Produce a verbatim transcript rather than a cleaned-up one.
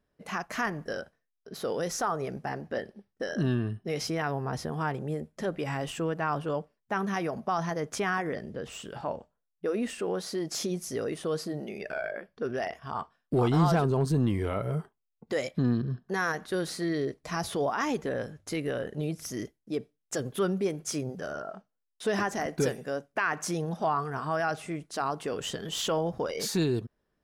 他看的所谓少年版本的那个希腊罗马神话里面，特别还说到说，当他拥抱他的家人的时候，有一说是妻子，有一说是女儿，对不对？好，我印象中是女儿。对，嗯，那就是他所爱的这个女子也整尊变金的了，所以他才整个大惊慌，然后要去找酒神收回。是，